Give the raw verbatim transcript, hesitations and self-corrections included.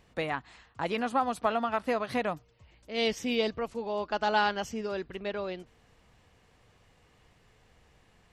Europea. Allí nos vamos, Paloma García Ovejero. Eh, sí, el prófugo catalán ha sido el primero en